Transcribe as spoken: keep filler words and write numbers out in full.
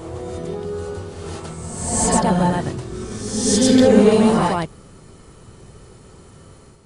Step eleven. Securing flight.